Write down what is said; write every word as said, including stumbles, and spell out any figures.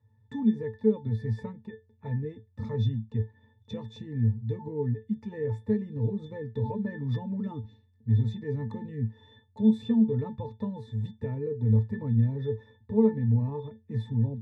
tous les acteurs de ces cinq années tragiques. Churchill, De Gaulle, Hitler, Staline, Roosevelt, Rommel ou Jean Moulin, mais aussi des inconnus, conscients de l'importance vitale de leur témoignage pour la mémoire et souvent